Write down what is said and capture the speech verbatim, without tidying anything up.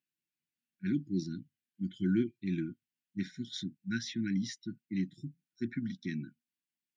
Elle opposa, entre le et le, les forces nationalistes et les troupes républicaines.